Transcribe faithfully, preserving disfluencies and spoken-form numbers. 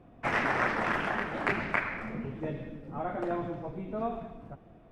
Bien, ahora cambiamos un poquito.